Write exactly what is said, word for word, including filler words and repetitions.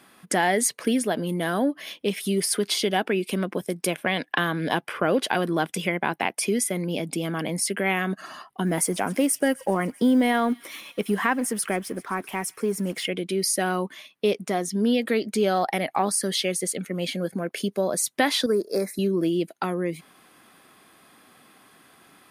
does, please let me know. If you switched it up or you came up with a different um, approach, I would love to hear about that too. Send me a D M on Instagram, a message on Facebook, or an email. If you haven't subscribed to the podcast, please make sure to do so. It does me a great deal, and it also shares this information with more people, especially if you leave a review.